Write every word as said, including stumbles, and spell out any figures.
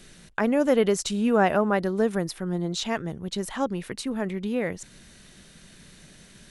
I know that it is to you I owe my deliverance from an enchantment which has held me for two hundred years.